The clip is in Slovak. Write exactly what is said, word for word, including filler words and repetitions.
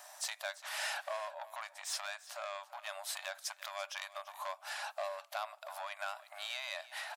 tak okolitý svet bude musieť akceptovať, že jednoducho tam vojna nie je.